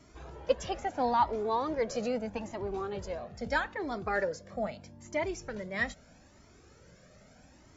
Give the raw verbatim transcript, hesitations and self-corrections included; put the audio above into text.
It takes us a lot longer to do the things that we want to do. To Doctor Lombardo's point, studies from the National